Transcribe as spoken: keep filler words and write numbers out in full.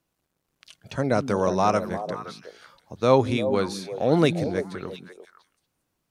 It turned out there were a lot of victims. Although he was only convicted of